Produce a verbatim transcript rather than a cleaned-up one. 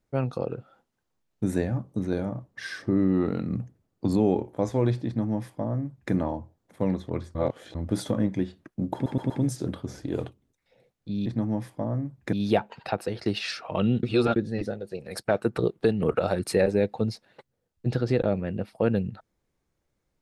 hören gerade. Sehr, sehr schön. So, was wollte ich dich nochmal fragen? Genau, folgendes wollte ich fragen. Bist du eigentlich Ku- Ku- Kunst interessiert? Ich nochmal fragen? Ja, tatsächlich schon. Ich würde jetzt nicht sagen, dass ich ein Experte dr- bin oder halt sehr, sehr kunstinteressiert, aber meine Freundin